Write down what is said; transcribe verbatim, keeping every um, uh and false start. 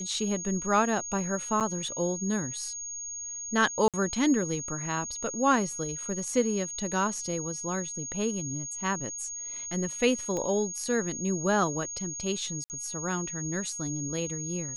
she had been brought up by her father's old nurse. Not over-tenderly, perhaps, but wisely, for the city of Tagaste was largely pagan in its habits, and the faithful old servant knew well what temptations would surround her nursling in later years.